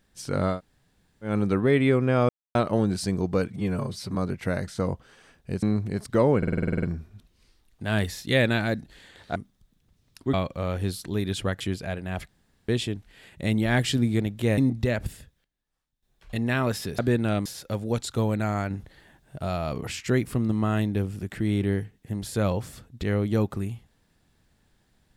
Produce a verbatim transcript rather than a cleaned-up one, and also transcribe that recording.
It's uh, on the radio now. Not only the single, but you know some other tracks. So it's it's going. Nice, yeah. And I, I, I uh, uh, his latest records at an African Ambition, and you're actually gonna get in depth analysis. I've been um, of what's going on, uh, straight from the mind of the creator himself, Daryl Yokley.